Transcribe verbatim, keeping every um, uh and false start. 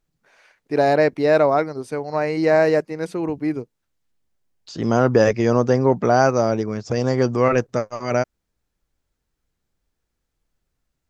tiradera de piedra o algo. Entonces uno ahí ya, ya tiene su grupito. Sí, mano, olvidé que yo no tengo plata, ¿vale? Y con esa vaina que el dólar está barato.